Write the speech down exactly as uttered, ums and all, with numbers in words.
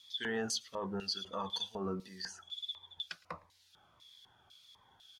experienced problems with alcohol abuse.